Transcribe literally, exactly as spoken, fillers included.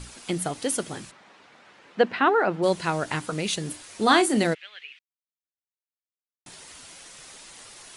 and self-discipline. The power of willpower affirmations lies in their ability